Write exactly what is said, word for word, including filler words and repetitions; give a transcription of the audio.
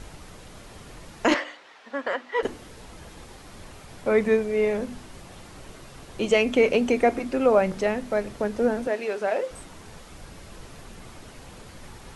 Ay, Dios mío. ¿Y ya en qué, en qué capítulo van ya? ¿Cuál- ¿Cuántos han salido, sabes?